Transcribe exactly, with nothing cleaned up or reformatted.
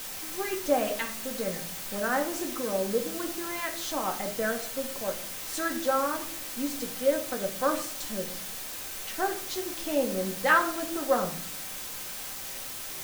Every day after dinner, when I was a girl living with your Aunt Shaw at Beresford Court, Sir John used to give for the first toast, Church and King, and down with the rum.